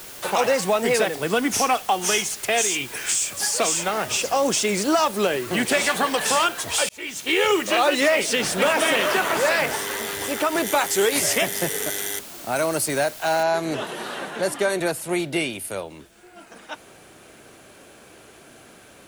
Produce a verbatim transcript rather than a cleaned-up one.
Oh, there's one here. Exactly. Let me put a, a lace teddy. So nice. Oh, she's lovely. You take her from the front? Uh, she's huge, isn't Oh, yes, she? she's massive. Yes. Does it come with batteries? I don't want to see that. Um, let's go into a three D film.